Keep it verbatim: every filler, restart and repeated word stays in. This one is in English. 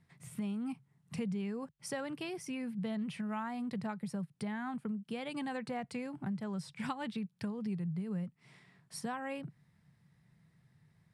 thing to do. So in case you've been trying to talk yourself down from getting another tattoo until astrology told you to do it, sorry,